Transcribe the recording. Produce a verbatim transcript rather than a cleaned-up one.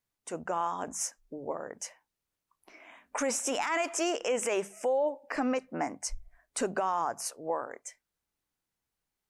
to God's word. Christianity is a full commitment to God's word.